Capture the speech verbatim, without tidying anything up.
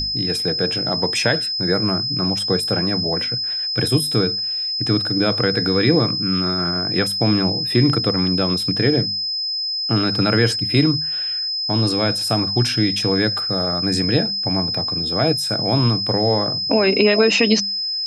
Если, опять же, обобщать, наверное, на мужской стороне больше присутствует. И ты вот когда про это говорила, я вспомнил фильм, который мы недавно смотрели. Это норвежский фильм. Он называется «Самый худший человек на Земле». По-моему, так он называется. Он про... Ой, я его еще не